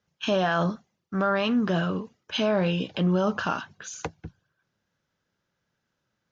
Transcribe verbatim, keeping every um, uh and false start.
Hale, Marengo, Perry and Wilcox.